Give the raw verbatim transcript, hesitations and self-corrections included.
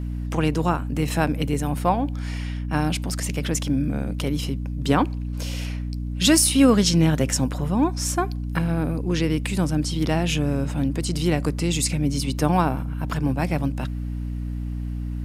pour les droits des femmes et des enfants. Euh, je pense que c'est quelque chose qui me qualifie bien. Je suis originaire d'Aix-en-Provence, euh, où j'ai vécu dans un petit village, euh, enfin une petite ville à côté jusqu'à mes dix-huit ans, à, après mon bac, avant de partir.